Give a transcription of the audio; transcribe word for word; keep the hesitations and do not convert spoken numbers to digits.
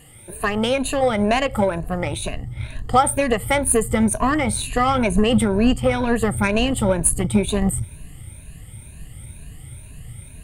financial and medical information. Plus, their defense systems aren't as strong as major retailers or financial institutions,